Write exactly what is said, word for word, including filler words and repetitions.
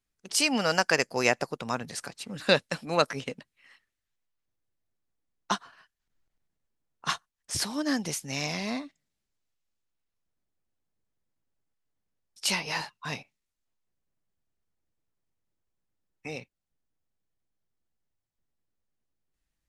チームの中でこうやったこともあるんですか？チームの中でうまく言えない。あ、あ、そうなんですね。じゃあ、いや、はい。ええ。